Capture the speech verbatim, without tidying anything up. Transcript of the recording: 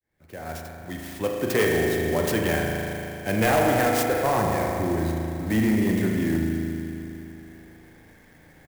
We flipped the tables once again, and now we have Stefania, who is leading the interview